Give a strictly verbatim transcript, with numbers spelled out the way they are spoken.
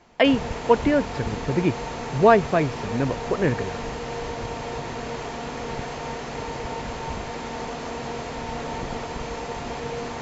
ꯑꯩ hotel ꯆꯪꯂꯛꯄꯗꯒꯤ Wi-Fi ꯁꯝꯅꯕ ꯍꯣꯠꯅꯔꯒ ꯂꯥꯛꯂꯤ꯫